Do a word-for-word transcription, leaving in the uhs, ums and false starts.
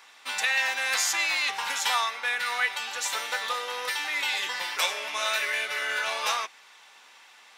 Tennessee, who's long been waiting just for a little old me. Blow Muddy River along.